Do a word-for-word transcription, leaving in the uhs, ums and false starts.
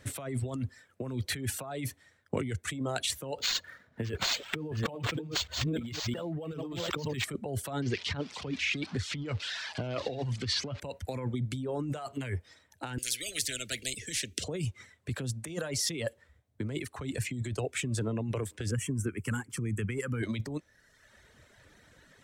five one one oh two five. What are your pre-match thoughts? Is it full of confidence? Are you still one of those Scottish football fans that can't quite shake the fear uh, of the slip-up, or are we beyond that now? And as we always do on a big night, who should play? Because dare I say it, we might have quite a few good options in a number of positions that we can actually debate about, and we don't